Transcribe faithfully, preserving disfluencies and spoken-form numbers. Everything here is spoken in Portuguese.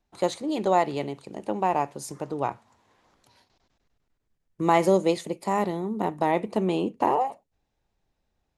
Porque eu acho que ninguém doaria, né? Porque não é tão barato assim pra doar. Mas eu vejo e falei, caramba, a Barbie também tá.